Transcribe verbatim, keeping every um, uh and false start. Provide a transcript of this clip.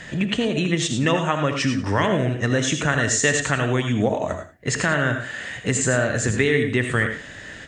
you can't even know how much you've grown unless you kind of assess kind of where you are. It's kind of, it's a, it's a very different